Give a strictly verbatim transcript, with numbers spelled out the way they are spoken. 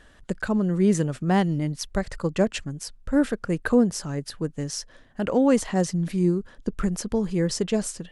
The common reason of man in its practical judgments perfectly coincides with this, and always has in view the principle here suggested.